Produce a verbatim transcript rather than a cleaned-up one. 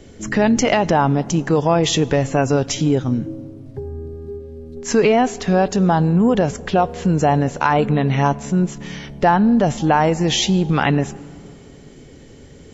könnte er damit die Geräusche besser sortieren. Zuerst hörte man nur das Klopfen seines eigenen Herzens, dann das leise Schieben eines